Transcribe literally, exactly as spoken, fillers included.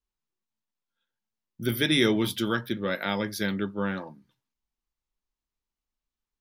The video was directed by Alexander Brown.